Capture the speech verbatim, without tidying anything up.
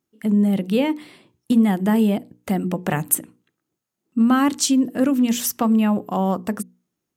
energię i nadaje tempo pracy. Marcin również wspomniał o tak